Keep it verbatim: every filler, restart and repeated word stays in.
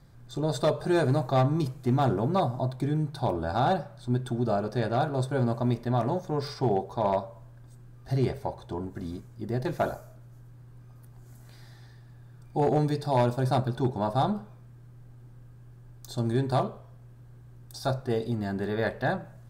Så la oss da prøve noe midt imellom da, at grunntallet her, som er to der og tre der, la oss prøve noe midt imellom for å se hva prefaktoren blir i det tilfellet. Og om vi tar for eksempel to komma fem som grunntall, sett det inn i en deriverte,